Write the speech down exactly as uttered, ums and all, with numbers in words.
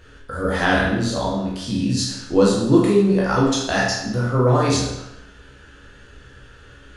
Her hands on the keys was looking out at the horizon.